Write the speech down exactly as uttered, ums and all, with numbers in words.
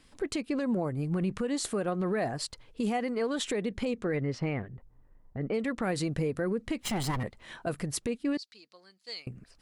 particular morning, when he put his foot on the rest, he had an illustrated paper in his hand, an enterprising paper with pictures in it of conspicuous people and things.